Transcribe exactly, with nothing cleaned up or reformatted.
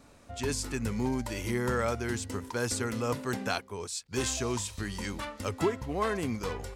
Just in the mood to hear others profess their love for tacos, this show's for you. A quick warning though,